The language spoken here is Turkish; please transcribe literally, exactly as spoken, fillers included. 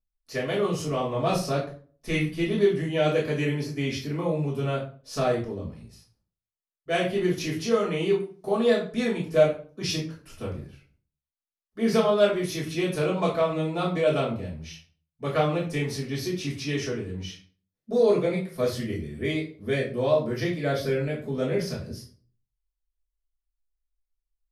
Temel unsuru anlamazsak, tehlikeli bir dünyada kaderimizi değiştirme umuduna sahip olamayız. Belki bir çiftçi örneği konuya bir miktar ışık tutabilir. Bir zamanlar bir çiftçiye Tarım Bakanlığı'ndan bir adam gelmiş. Bakanlık temsilcisi çiftçiye şöyle demiş: "Bu organik fasulyeleri ve doğal böcek ilaçlarını kullanırsanız